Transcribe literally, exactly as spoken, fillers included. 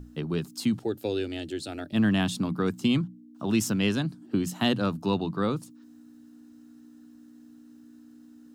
with two portfolio managers on our international growth team, Elisa Mazin, who's head of global growth,